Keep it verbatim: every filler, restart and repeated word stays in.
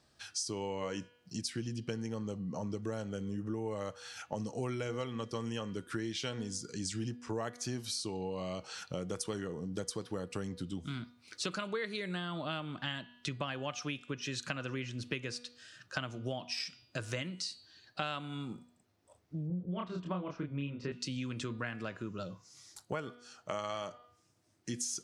So it, it's really depending on the on the brand, and Hublot uh, on all level, not only on the creation, is is really proactive. So uh, uh, that's why we're, that's what we are trying to do. Mm. So kind of we're here now um, at Dubai Watch Week, which is kind of the region's biggest kind of watch event. Um, what does Dubai Watch Week mean to, to you and to a brand like Hublot? Well, uh, it's